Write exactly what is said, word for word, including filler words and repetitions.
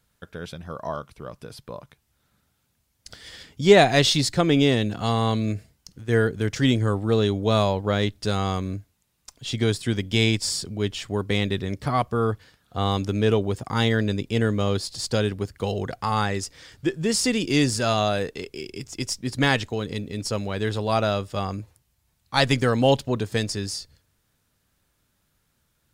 characters and her arc throughout this book. Yeah, as she's coming in, um, they're they're treating her really well, right? Um, she goes through the gates, which were banded in copper, um, the middle with iron, and the innermost studded with gold eyes. Th this city is uh, it's it's it's magical in, in in some way. There's a lot of um, I think there are multiple defenses.